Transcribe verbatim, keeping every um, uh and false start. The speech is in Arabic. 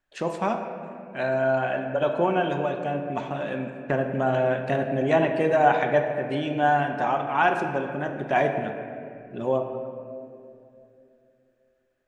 تشوفها؟ آآ البلكونة اللي هو كانت مح كانت ما كانت مليانة كده حاجات قديمة، أنت عار عارف البلكونات بتاعتنا اللي هو